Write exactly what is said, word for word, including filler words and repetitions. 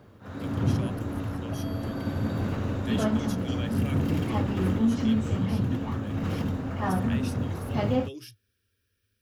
Deze boodschap willen wij graag doen. Dat vereist in ieder geval positief.